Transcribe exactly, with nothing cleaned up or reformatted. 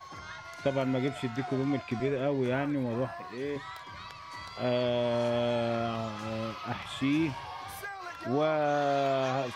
طبعا ما اجيبش الديك روم الكبير قوي يعني، واروح ايه احشيه و